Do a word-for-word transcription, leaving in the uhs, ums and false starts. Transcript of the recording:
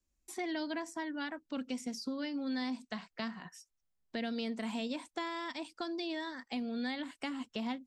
Se logra salvar porque se sube en una de estas cajas. Pero mientras ella está escondida en una de las cajas que es al